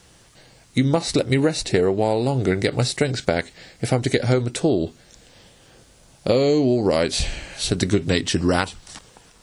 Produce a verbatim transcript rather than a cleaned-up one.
You must let me rest here a while longer and get my strength back, if I'm to get home at all." "Oh, all right," said the good-natured rat.